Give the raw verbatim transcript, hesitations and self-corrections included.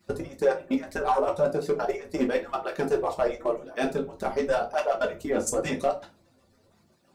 نية العلاقات الثنائية بين مملكة البحرين والولايات المتحدة الأمريكية الصديقة